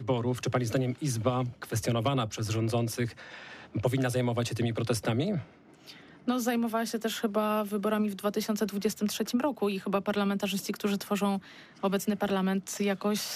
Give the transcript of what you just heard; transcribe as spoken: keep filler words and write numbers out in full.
wyborów. Czy pani zdaniem Izba kwestionowana przez rządzących powinna zajmować się tymi protestami? No, zajmowała się też chyba wyborami w dwa tysiące dwudziestym trzecim roku i chyba parlamentarzyści, którzy tworzą obecny parlament, jakoś